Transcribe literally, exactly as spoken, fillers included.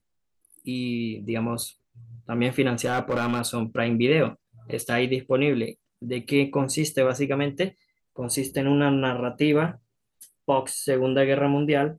y, digamos, también financiada por Amazon Prime Video. Está ahí disponible. ¿De qué consiste básicamente? Consiste en una narrativa post Segunda Guerra Mundial,